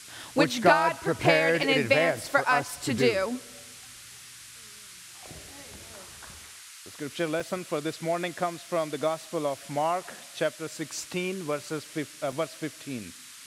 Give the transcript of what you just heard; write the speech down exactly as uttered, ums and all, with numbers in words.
which God prepared in advance for us to do. The scripture lesson for this morning comes from the Gospel of Mark, chapter sixteen, verses uh, verse fifteen.